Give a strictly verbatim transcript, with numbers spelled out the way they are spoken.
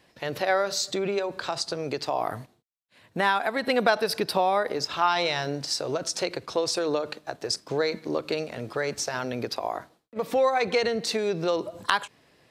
Pantera Studio Custom Guitar. Now, everything about this guitar is high-end, so let's take a closer look at this great-looking and great-sounding guitar. Before I get into the actual